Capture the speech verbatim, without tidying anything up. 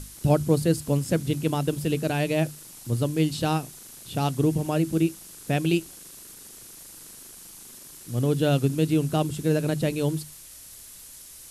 Thought process concept जिनके माध्यम से लेकर आया गया है। मुजम्मिल शाह, शाह ग्रुप, हमारी पूरी फैमिली, मनोज गुदमे जी, उनका हम शुक्रिया अदा करना चाहेंगे। ओम